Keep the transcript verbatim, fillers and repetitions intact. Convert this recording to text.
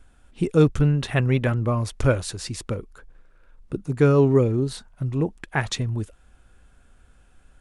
He opened Henry Dunbar's purse as he spoke, but the girl rose and looked at him with